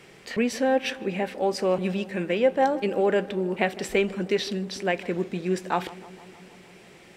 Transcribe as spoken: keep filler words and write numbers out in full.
Research, we have also U V conveyor belt in order to have the same conditions like they would be used after.